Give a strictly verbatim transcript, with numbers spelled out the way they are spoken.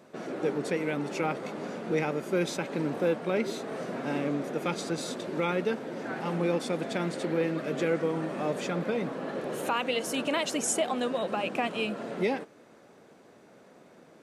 that will take you around the track. We have a first, second and third place um, for the fastest rider, and we also have a chance to win a Jeroboam of Champagne. Fabulous, so you can actually sit on the motorbike, can't you? Yeah.